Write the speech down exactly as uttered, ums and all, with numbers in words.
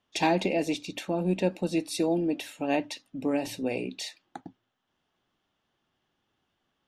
teilte er sich die Torhüterposition mit Fred Brathwaite.